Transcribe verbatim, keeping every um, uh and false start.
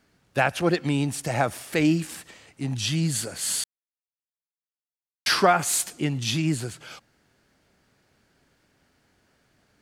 That's what it means to have faith in Jesus. Trust in Jesus.